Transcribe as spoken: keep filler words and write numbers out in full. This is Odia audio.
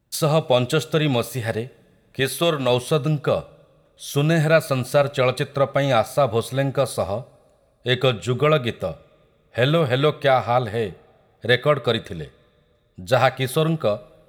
ଶହ ପଞ୍ଚସ୍ତରୀ ମସିହାରେ କିଶୋର ନୌସଦଙ୍କ 'ସୁନେହେରା ସଂସାର' ଚଳଚ୍ଚିତ୍ର ପାଇଁ ଆଶା ଭୋସଲେଙ୍କ ସହ ଏକ ଯୁଗଳ ଗୀତ 'ହେଲୋ ହେଲୋ କ୍ୟା ହାଲ୍ ହେ' ରେକର୍ଡ କରିଥିଲେ, ଯାହା କିଶୋରଙ୍କ